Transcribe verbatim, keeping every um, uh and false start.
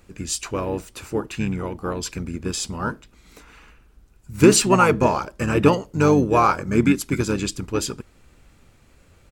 these twelve to fourteen year old girls can be this smart. This one I bought, and I don't know why. Maybe it's because I just implicitly